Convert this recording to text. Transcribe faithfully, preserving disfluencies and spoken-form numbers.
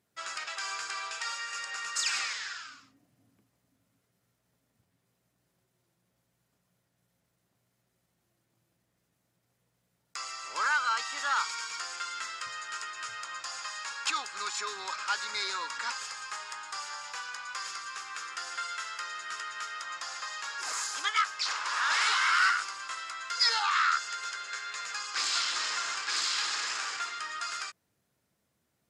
恐怖のショーを始めようか。今だ。